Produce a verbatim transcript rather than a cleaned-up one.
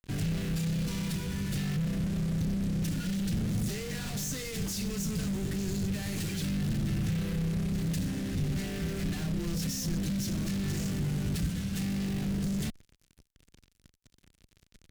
They all said she was no good age, and I was a symptom.